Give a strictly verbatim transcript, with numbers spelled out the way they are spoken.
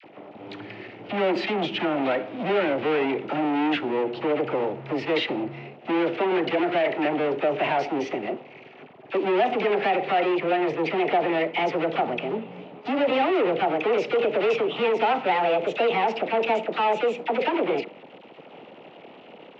You know, it seems, John, like you're in a very unusual political position. You're a former Democratic member of both the House and the Senate, but you left the Democratic Party to run as Lieutenant Governor as a Republican. You were the only Republican to speak at the recent hands-off rally at the State House to protest the policies of the Trump administration.